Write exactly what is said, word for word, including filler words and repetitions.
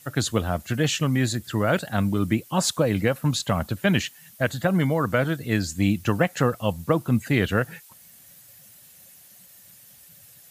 Circus will have traditional music throughout and will be Oscailge from start to finish. Now, to tell me more about it is the director of Broken Theatre,